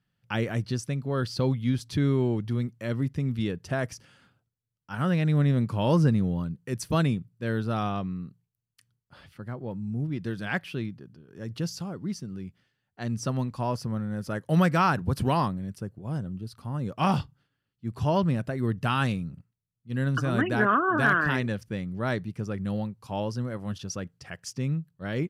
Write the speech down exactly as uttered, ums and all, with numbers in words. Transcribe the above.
I, I just think we're so used to doing everything via text. I don't think anyone even calls anyone. It's funny. There's, um, I forgot what movie. There's actually, I just saw it recently. And someone calls someone and it's like, oh my God, what's wrong? And it's like, what? I'm just calling you. Oh, you called me. I thought you were dying. You know what I'm saying? Oh like that, God. that kind of thing. Right. Because like no one calls anymore. Everyone's just like texting. Right.